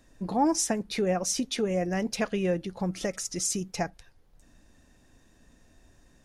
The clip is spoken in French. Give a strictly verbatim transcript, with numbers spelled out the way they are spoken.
Grand sanctuaire situé à l'intérieur du complexe de Sea Tepe.